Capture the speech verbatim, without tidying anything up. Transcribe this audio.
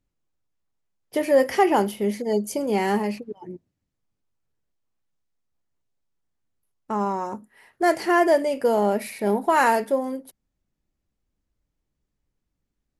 就是看上去是青年还是老年？啊？那他的那个神话中